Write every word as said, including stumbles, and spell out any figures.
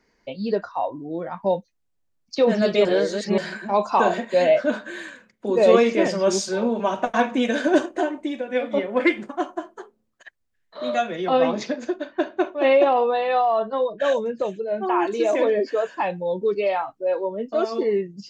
便宜的烤炉，然后就地就是烧烤，对，捕捉一点什么食物吗？当地的当地的那种野味吗？应该没有吧、呃、我觉得没有没有，那我那我们总不能打猎或者说采蘑菇这样，对，我们就是